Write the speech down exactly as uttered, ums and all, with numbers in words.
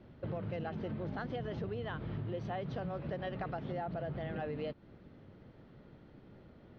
Porque las circunstancias de su vida les ha hecho no tener capacidad para tener una vivienda.